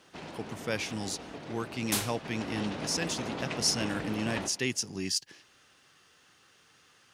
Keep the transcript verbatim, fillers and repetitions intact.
Professionals working and helping in essentially the epicenter in the United States, at least,